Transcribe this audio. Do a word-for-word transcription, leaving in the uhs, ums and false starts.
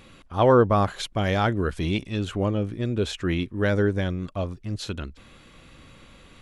Auerbach's biography is one of industry rather than of incident.